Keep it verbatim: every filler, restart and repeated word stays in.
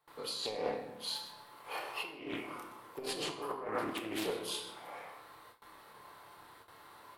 of sins. He, this is referring to Jesus,